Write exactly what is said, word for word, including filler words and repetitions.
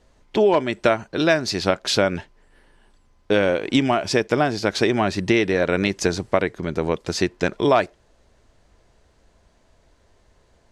tuomita Länsi-Saksan, ö, ima, se, että Länsi-Saksa imaisi D D R:n itsensä parikymmentä vuotta sitten lait.